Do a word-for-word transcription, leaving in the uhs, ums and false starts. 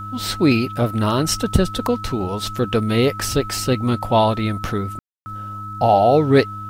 suite of non-statistical tools for DMAIC Six Sigma quality improvement, all written